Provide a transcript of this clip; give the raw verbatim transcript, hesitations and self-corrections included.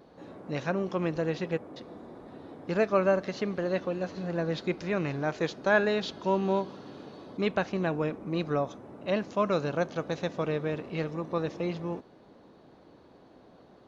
dejar un comentario sí que... y recordar que siempre dejo enlaces en la descripción, enlaces tales como mi página web, mi blog, el foro de RetroPC Forever y el grupo de Facebook